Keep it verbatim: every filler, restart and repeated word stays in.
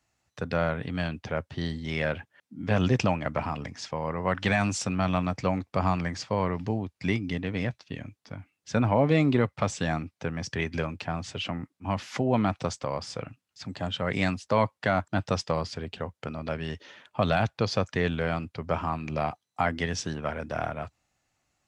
där immunterapi ger väldigt långa behandlingsvar. Och var gränsen mellan ett långt behandlingsvar och bot ligger, det vet vi ju inte. Sen har vi en grupp patienter med spridd lungcancer som har få metastaser. Som kanske har enstaka metastaser i kroppen och där vi har lärt oss att det är lönt att behandla aggressivare där. Att